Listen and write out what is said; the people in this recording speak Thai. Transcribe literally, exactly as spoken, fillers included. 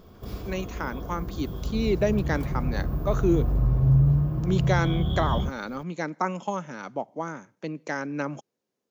ในฐานความผิดที่ได้มีการทำเนี่ยก็คือมีการกล่าวหาเนาะมีการตั้งข้อหาบอกว่าเป็นการนำ